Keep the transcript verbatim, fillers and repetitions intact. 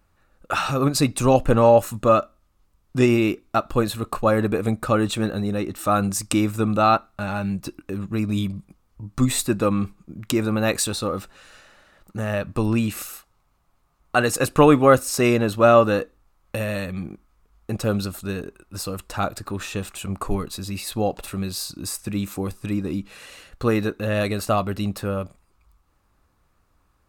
I wouldn't say dropping off, but they at points required a bit of encouragement, and the United fans gave them that, and it really boosted them, gave them an extra sort of uh, belief. And it's it's probably worth saying as well that um, in terms of the, the sort of tactical shift from Courts, as he swapped from his, his three four three that he played uh, against Aberdeen to a